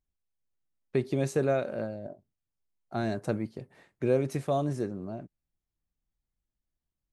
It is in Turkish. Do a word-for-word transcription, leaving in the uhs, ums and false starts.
Peki mesela e, aynen tabii ki. Gravity falan izledin mi?